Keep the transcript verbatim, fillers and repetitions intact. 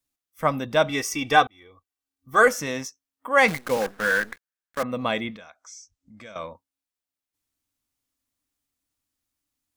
from the W C W versus Greg Goldberg from the Mighty Ducks. Go.